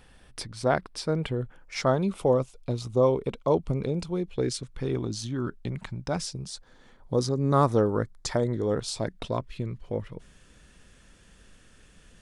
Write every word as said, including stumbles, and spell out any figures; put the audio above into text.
its exact center shining forth as though it opened into a place of pale azure incandescence, was another rectangular cyclopean portal.